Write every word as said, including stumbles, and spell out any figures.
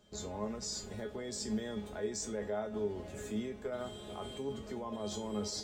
Amazonas, em reconhecimento a esse legado que fica, a tudo que o Amazonas